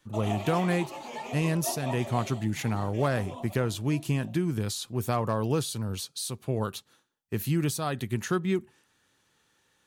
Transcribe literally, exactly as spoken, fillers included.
way to donate and send a contribution our way, because we can't do this without our listeners' support. If you decide to contribute,